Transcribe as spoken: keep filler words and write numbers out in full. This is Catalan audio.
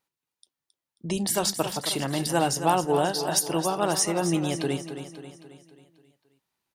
Dins dels perfeccionaments de les vàlvules es trobava la seva miniaturització.